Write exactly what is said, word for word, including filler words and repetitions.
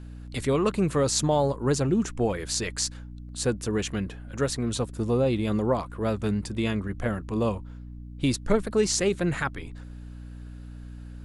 "If you're looking for a small, resolute boy of six," said Sir Richmond, addressing himself to the lady on the rock rather than to the angry parent below, "he's perfectly safe and happy.